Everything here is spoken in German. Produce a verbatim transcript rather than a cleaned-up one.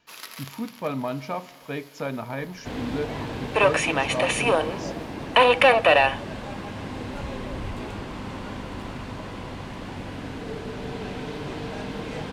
Die Footballmannschaft trägt seine Heimspiele im Próxima estación, Alcántara.